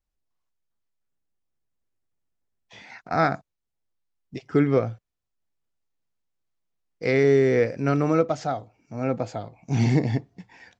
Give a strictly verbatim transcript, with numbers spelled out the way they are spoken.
Ah, disculpa. Eh, no, no me lo he pasado. No me lo he pasado.